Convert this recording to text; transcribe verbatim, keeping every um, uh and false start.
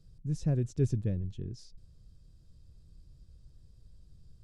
This had its disadvantages.